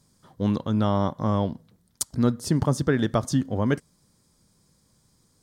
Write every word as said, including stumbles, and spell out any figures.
On, on a un, un, notre team principal, il est parti. On va mettre